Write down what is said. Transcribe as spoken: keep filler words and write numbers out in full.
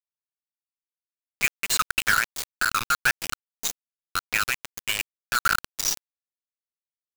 carrots, and other vegetables, but going to eat the rats.